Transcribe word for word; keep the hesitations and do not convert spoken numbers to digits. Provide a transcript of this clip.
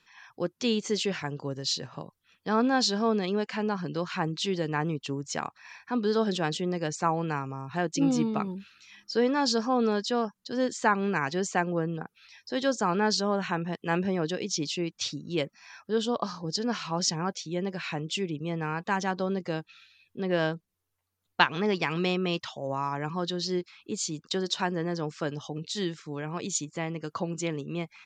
我第一次去韩国的时候，然后那时候呢，因为看到很多韩剧的男女主角，他们不是都很喜欢去那个桑拿吗？还有经济棒、嗯、所以那时候呢就就是桑拿就是三温暖，所以就找那时候的韩朋男朋友就一起去体验。我就说哦，我真的好想要体验那个韩剧里面啊，大家都那个那个绑那个洋妹妹头啊，然后就是一起就是穿着那种粉红制服，然后一起在那个空间里面